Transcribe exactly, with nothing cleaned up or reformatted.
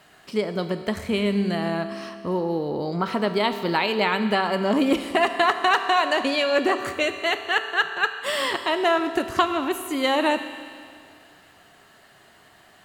لي انه بتدخن آه، وما حدا بيعرف بالعيله عندها انه هي انه هي مدخنه. انا بتتخبى بالسياره